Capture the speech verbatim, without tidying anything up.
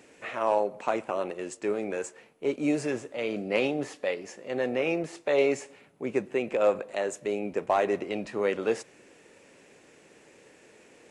how Python is doing this. It uses a namespace, and a namespace we could think of as being divided into a list